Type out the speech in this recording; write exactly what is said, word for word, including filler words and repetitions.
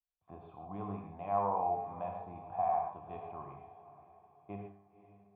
this really narrow, messy path to victory. If